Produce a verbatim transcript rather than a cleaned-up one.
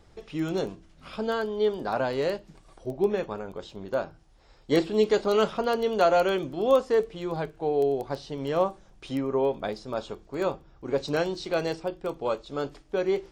비유는 하나님 나라의 복음에 관한 것입니다. 예수님께서는 하나님 나라를 무엇에 비유할꼬 하시며 비유로 말씀하셨고요. 우리가 지난 시간에 살펴보았지만 특별히